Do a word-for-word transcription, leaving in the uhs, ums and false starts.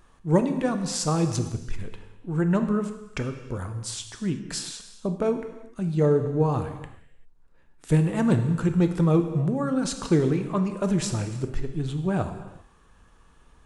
Running down the sides of the pit were a number of dark brown streaks, about a yard wide. Van Emmen could make them out more or less clearly on the other side of the pit as well.